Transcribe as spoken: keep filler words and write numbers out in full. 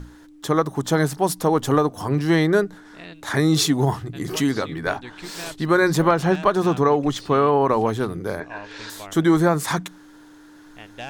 전라도 고창에서 버스 타고 전라도 광주에 있는 단식원 일주일 갑니다. 이번엔 제발 살 빠져서 돌아오고 싶어요 라고 하셨는데 저도 요새 한 사